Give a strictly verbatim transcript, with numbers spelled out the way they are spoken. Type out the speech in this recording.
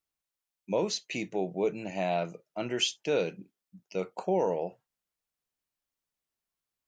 Most people wouldn't have understood the choral